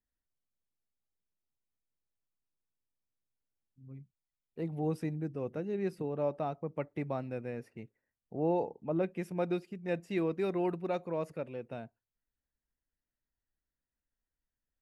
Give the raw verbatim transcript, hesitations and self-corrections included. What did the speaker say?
वही। एक वो सीन भी तो होता है जब ये सो रहा होता, आंख में पट्टी बांध देते हैं इसकी। वो मतलब किस्मत उसकी इतनी अच्छी होती है और रोड पूरा क्रॉस कर लेता है।